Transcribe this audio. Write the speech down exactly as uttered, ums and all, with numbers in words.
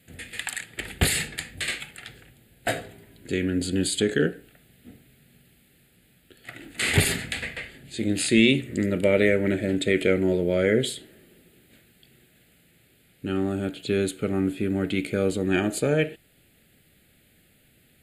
Damon's new sticker. So you can see in the body I went ahead and taped down all the wires. Now all I have to do is put on a few more decals on the outside.